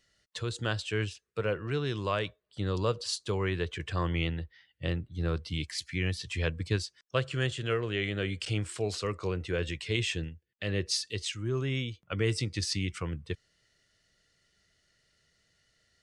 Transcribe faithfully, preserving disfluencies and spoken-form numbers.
Toastmasters, but I really like, you know, love the story that you're telling me and and you know the experience that you had because like you mentioned earlier, you know, you came full circle into education and it's it's really amazing to see it from a different